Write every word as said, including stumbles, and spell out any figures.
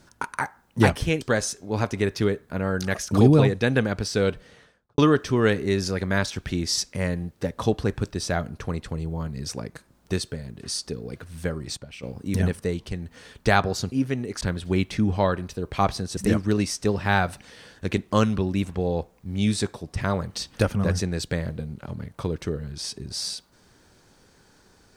I, yeah. I can't express, we'll have to get to it on our next Coldplay Addendum episode. Coloratura is like a masterpiece, and that Coldplay put this out in twenty twenty-one is like, this band is still like very special. Even yeah. if they can dabble some, even sometimes way too hard into their pop sense, they yeah. really still have like an unbelievable musical talent Definitely. that's in this band. And oh my, Coloratura is is